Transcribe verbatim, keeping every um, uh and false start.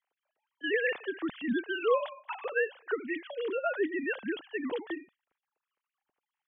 Il est possible que l'eau apparaisse comme des trous de la veille et verdure segmentée.